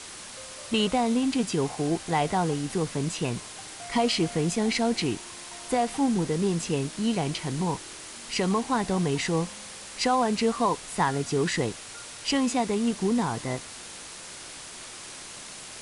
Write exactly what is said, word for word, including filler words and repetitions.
李旦拎着酒壶来到了一座坟前，开始焚香烧纸，在父母的面前依然沉默，什么话都没说。烧完之后洒了酒水，剩下的一股脑的